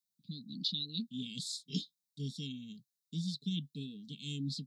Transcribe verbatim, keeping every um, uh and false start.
apartment, shall we? Yes. This, uh, this is quite bold. Um, so